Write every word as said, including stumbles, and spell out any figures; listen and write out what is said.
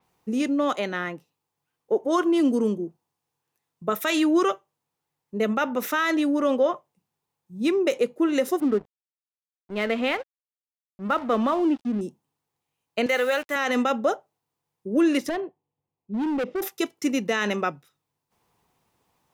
lirno e nange o ɓorni nguru ngu ba fayi wuro nde mbabba faandi wuro ngo yimɓe e kulle fof ndo ñande hen mbabba mawnikini e nder weltare mbabba wulli tan yimɓe fof keɓtidi dande mbabba